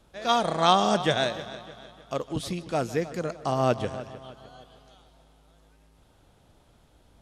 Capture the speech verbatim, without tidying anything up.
का राज है और उसी का जिक्र आज है।